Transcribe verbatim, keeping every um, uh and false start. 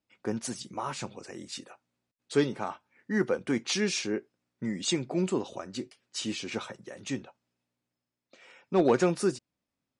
跟自己妈生活在一起的。所以你看啊，日本对支持女性工作的环境其实是很严峻的。那我正自己